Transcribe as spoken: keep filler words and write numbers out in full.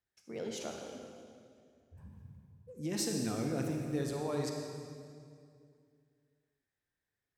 really struggling? Yes and no. I think there's always